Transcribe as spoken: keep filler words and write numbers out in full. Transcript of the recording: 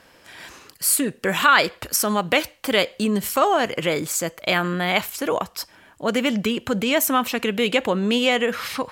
superhype som var bättre inför racet än efteråt. Och det är väl det, på det som man försöker bygga på. Mer